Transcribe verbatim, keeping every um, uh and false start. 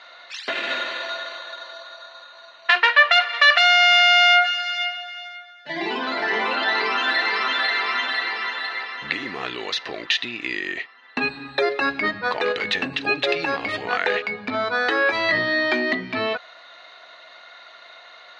GEMAlos punkt de. Kompetent und GEMA-frei.